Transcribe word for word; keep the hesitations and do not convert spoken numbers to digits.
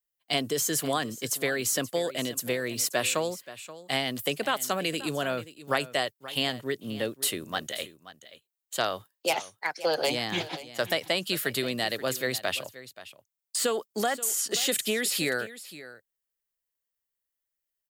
And this is one. It's very simple and it's very special. And think about somebody that you want to write that handwritten note to Monday. So yes, absolutely. Yeah. yeah. So th- thank you for doing that. It was very special. So let's shift gears here.